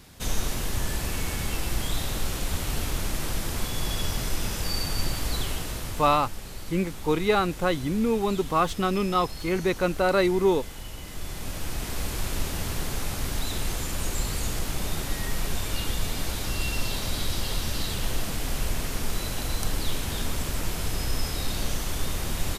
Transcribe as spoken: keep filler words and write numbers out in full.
ಪಾ ಹಿಂಗ್ ಕೊರಿಯಾ ಅಂತ ಇನ್ನೂ ಒಂದು ಭಾಷಣನೂ ನಾವ್ ಕೇಳ್ಬೇಕಂತಾರ ಇವ್ರು.